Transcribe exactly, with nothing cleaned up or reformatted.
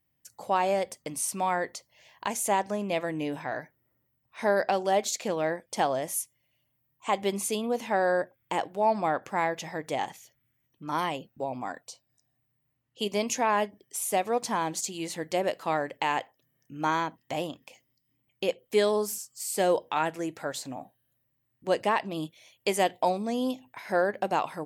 quiet and smart, I sadly never knew her. Her alleged killer, Tellis, had been seen with her at Walmart prior to her death. My Walmart. He then tried several times to use her debit card at my bank. It feels so oddly personal. What got me is I'd only heard about her